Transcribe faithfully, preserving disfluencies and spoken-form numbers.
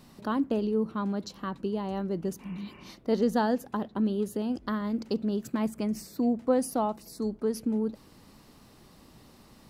Can't tell you how much happy I am with this product. The results are amazing and it makes my skin super soft, super smooth.